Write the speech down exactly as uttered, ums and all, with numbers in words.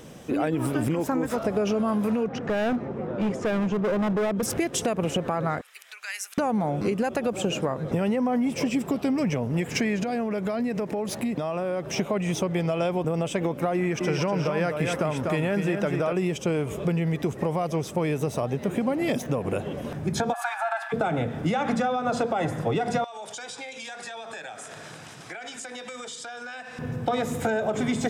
Ani wnuków. Samego tego, że mam wnuczkę i chcę, żeby ona była bezpieczna, proszę pana. Druga jest w domu i dlatego przyszłam. Ja nie mam nic przeciwko tym ludziom. Niech przyjeżdżają legalnie do Polski, no ale jak przychodzi sobie na lewo do naszego kraju, jeszcze, jeszcze żąda, żąda jakichś tam, tam pieniędzy, pieniędzy i tak dalej, jeszcze będzie mi tu wprowadzał swoje zasady, to chyba nie jest dobre. I trzeba sobie zadać pytanie, jak działa nasze państwo? Jak działało wcześniej i jak działa teraz? Granice nie były szczelne. To jest e, oczywiście